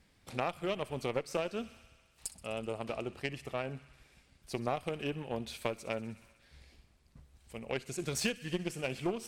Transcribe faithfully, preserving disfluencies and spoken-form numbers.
nachhören auf unserer Webseite. Äh, da haben wir alle Predigtreihen zum Nachhören eben. Und falls ein von euch das interessiert, wie ging das denn eigentlich los?